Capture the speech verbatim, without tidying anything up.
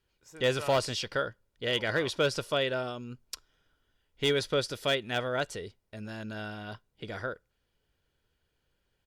Since, he hasn't uh, fought since Shakur. Yeah, he got oh, hurt. Wow. He was supposed to fight. Um, he was supposed to fight Navarrete, and then uh, he got hurt.